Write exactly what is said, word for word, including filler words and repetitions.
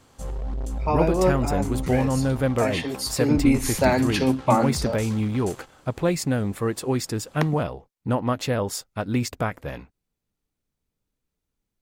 However, Robert Townsend was born on November eighth, seventeen fifty-three, in Oyster Bay, New York, a place known for its oysters and, well, not much else, at least back then.